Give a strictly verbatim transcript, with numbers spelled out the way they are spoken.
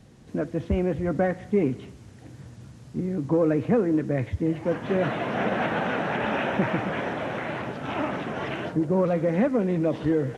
It's not the same as you're backstage. You go like hell in the backstage, but uh, you go like a heaven in up here.